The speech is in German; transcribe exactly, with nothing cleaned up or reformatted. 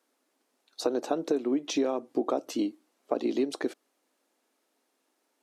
Seine Tante Luigia Bugatti war die Lebensgefährtin